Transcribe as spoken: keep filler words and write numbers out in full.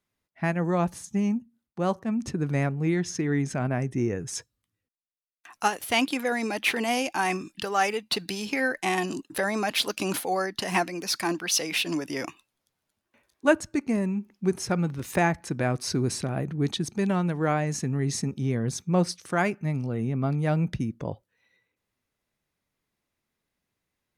Hannah Rothstein, welcome to the Van Leer series on ideas. Uh, thank you very much, Renee. I'm delighted to be here and very much looking forward to having this conversation with you. Let's begin with some of the facts about suicide, which has been on the rise in recent years, most frighteningly among young people.